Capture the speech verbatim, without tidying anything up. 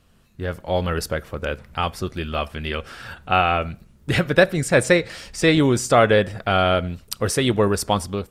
You have all my respect for that. Absolutely love vinyl. Um, but that being said, say say you started, um, or say you were responsible